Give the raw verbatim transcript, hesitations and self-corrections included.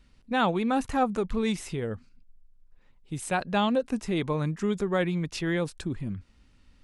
Now we must have the police here. He sat down at the table and drew the writing materials to him.